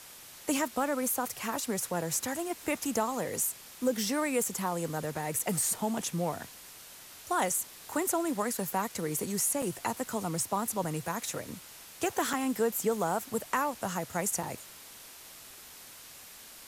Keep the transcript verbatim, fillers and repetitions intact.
They have buttery soft cashmere sweaters starting at fifty dollars, luxurious Italian leather bags, and so much more. Plus, Quince only works with factories that use safe, ethical, and responsible manufacturing. Get the high-end goods you'll love without the high price tag.